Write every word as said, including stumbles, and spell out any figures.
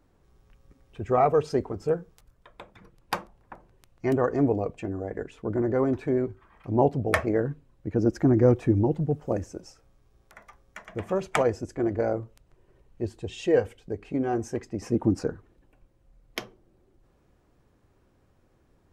To drive our sequencer and our envelope generators, we're going to go into a multiple here because it's going to go to multiple places. The first place it's going to go is to shift the Q nine sixty sequencer.